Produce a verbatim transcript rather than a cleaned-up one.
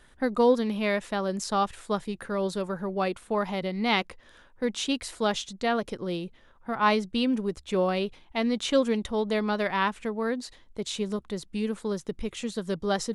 Her golden hair fell in soft, fluffy curls over her white forehead and neck. Her cheeks flushed delicately. Her eyes beamed with joy, and the children told their mother afterwards that she looked as beautiful as the pictures of the Blessed